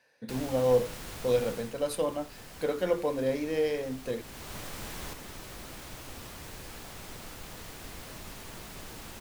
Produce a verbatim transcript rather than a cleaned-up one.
un jugador o de repente la zona, creo que lo pondría ahí de entre